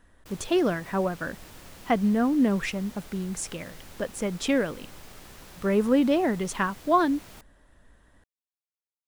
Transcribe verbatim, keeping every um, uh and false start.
The tailor, however, had no notion of being scared, but said cheerily, "Bravely dared is half won."